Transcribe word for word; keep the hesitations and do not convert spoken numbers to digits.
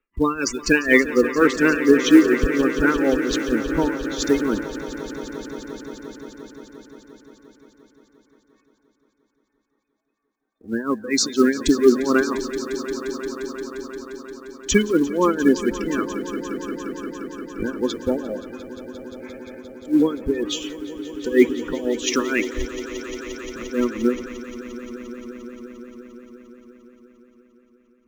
Applies the tag for the first time this year. Taylor Powell has been caught stealing. Now bases are empty with one out. Two and one is the count. That was a ball. two one pitch. Taken, called strike. Down the middle.